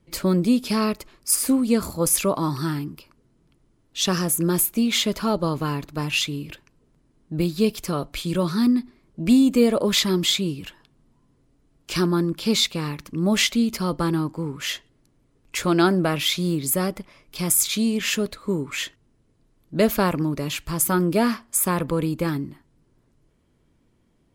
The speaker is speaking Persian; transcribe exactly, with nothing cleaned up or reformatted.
تندی کرد سوی خسرو آهنگ. شه از مستی شتاب آورد بر شیر، به یک تا پیراهن بی درع و شمشیر. کمان کش کرد مشتی تا بناگوش، چنان بر شیر زد کز شیر شد هوش. بفرمودش پسانگه سر بریدن،